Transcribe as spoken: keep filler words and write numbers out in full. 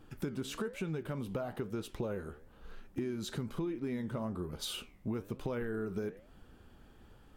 The description that comes back of this player is completely incongruous with the player that